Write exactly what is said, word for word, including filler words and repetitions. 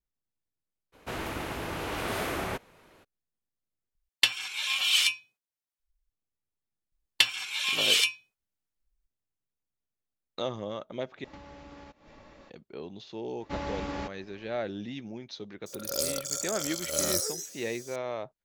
Aham, uhum. Mas porque eu não sou católico, mas eu já li muito sobre catolicismo e tenho amigos que são fiéis a